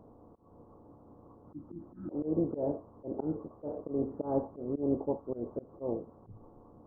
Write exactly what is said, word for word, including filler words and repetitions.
Lady Death then unsuccessfully tries to reincorporate her soul.